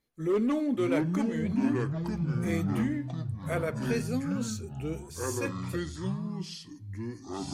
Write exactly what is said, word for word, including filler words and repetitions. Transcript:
Le nom de la commune est dû à la présence de sept